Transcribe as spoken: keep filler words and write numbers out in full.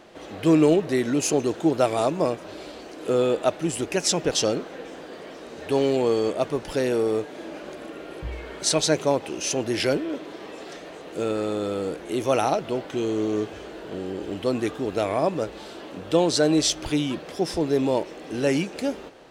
Donnons des leçons de cours d'arabe euh, à plus de quatre cents personnes, dont euh, à peu près euh, cent cinquante sont des jeunes. Euh, et voilà, donc euh, on, on donne des cours d'arabe dans un esprit profondément laïque.